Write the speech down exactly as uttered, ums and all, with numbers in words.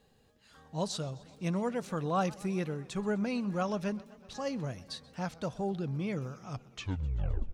Also, in order for live theater to remain relevant, playwrights have to hold a mirror up to